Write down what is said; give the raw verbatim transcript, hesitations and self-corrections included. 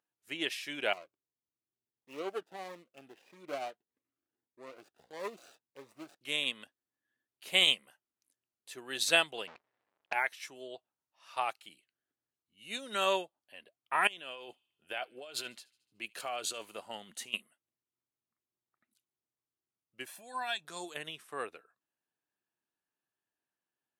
via shootout. The overtime and the shootout were as close as this game came to resembling actual hockey. You know, and I know, that wasn't because of the home team. Before I go any further,